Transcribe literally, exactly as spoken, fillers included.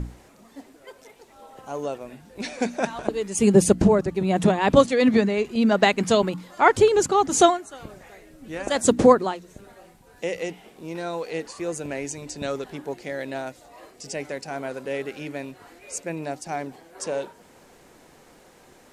I love them. Also good to see the support they're giving out. I posted your interview and they emailed back and told me, our team is called the so-and-so. Yeah. What's that support like? It, it, you know, it feels amazing to know that people care enough to take their time out of the day to even spend enough time to